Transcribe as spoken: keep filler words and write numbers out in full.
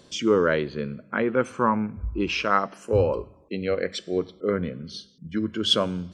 issue arising either from a sharp fall in your export earnings due to some